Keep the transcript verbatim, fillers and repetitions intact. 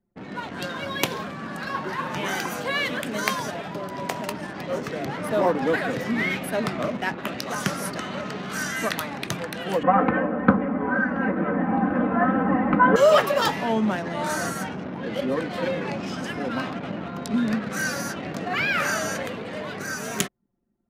So, Florida Gulf Coast. So oh. that point was just Fort Myers. Oh my land. She already said Fort Myers. Mm-hmm.